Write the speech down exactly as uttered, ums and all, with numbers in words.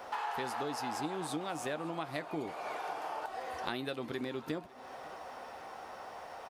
Fez dois vizinhos, um a zero no Marreco. Ainda no primeiro tempo.